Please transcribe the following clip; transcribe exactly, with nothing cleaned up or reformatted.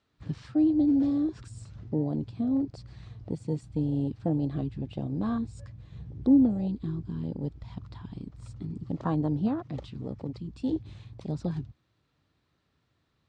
The Freeman masks, one count. This is the Fermion Hydrogel mask, blue marine algae with peptides. And you can find them here at your local D T. They also have